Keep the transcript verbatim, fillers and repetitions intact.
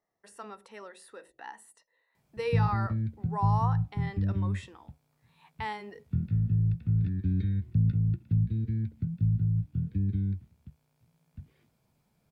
some of Taylor Swift best. They are raw and emotional. And